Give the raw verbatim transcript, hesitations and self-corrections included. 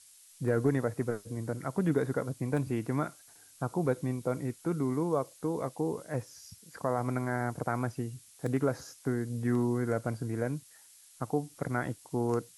jago nih pasti badminton. Aku juga suka badminton sih, cuma aku badminton itu dulu waktu aku S sekolah menengah pertama sih. Tadi kelas tujuh, delapan, sembilan aku pernah ikut